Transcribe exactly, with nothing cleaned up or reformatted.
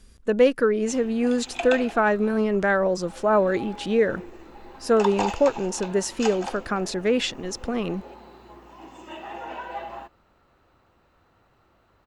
The bakeries have used thirty-five million barrels of flour each year, so the importance of this field for conservation is plain.